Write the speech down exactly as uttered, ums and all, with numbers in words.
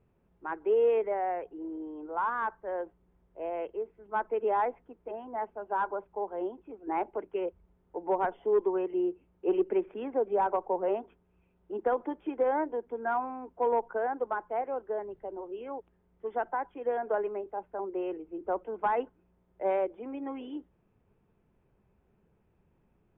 madeira, em latas, é, esses materiais que tem nessas águas correntes, né? Porque o borrachudo, ele, ele precisa de água corrente. Então, tu tirando, tu não colocando matéria orgânica no rio, tu já está tirando a alimentação deles. Então, tu vai é, diminuir